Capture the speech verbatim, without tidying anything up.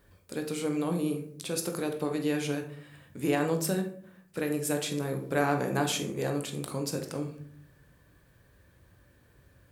Pretože mnohí častokrát povedia, že Vianoce pre nich začínajú práve našim vianočným koncertom.